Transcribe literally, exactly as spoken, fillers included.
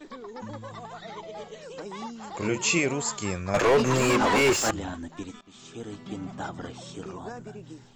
Включи русские народные песни. Поляна перед пещерой кентавра Хирона.